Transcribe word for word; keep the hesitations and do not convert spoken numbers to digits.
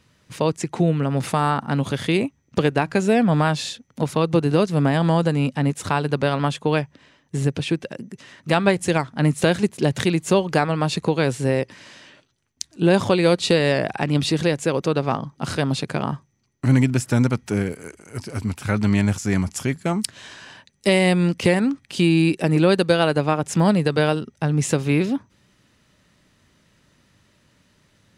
הופעות סיכום למופע הנוכחי, פרידה כזה, ממש הופעות בודדות, ומהר מאוד אני, אני צריכה לדבר על מה שקורה. זה פשוט, גם ביצירה, אני צריך להתחיל ליצור גם על מה שקורה, זה לא יכול להיות שאני אמשיך לייצר אותו דבר, אחרי מה שקרה. ונגיד בסטנדאפ, את, את, את מתחילה לדמיין איך זה יהיה מצחיק גם? כן, כי אני לא אדבר על הדבר עצמו, אני אדבר על, על מסביב,